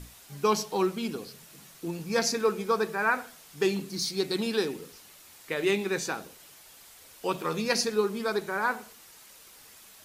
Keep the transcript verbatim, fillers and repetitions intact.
dos olvidos. Un día se le olvidó declarar veintisiete mil euros que había ingresado. Otro día se le olvida declarar